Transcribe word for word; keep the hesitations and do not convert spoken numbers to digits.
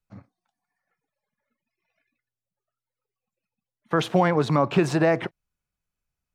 First point was Melchizedek